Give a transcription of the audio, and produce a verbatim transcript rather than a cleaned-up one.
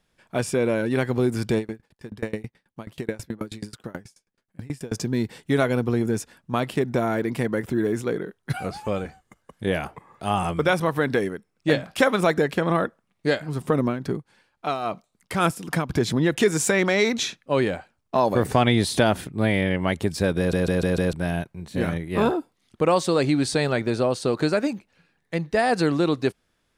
I said, uh, you're not going to believe this, David. Today, my kid asked me about Jesus Christ. And he says to me, you're not going to believe this. My kid died and came back three days later. That's funny. Yeah. Um, but that's my friend David. Yeah. And Kevin's like that. Kevin Hart. Yeah. He was a friend of mine too. Uh, constant competition. When you have kids the same age. Oh, yeah. Always. For funny stuff. Like, my kid said that, that, that, that, that. And so, yeah. yeah. Huh? But also, like he was saying, like there's also, because I think, and dads are a little different.